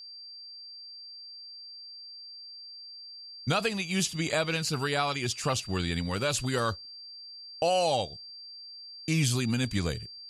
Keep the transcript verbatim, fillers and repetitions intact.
Nothing that used to be evidence of reality is trustworthy anymore. Thus, we are all easily manipulated.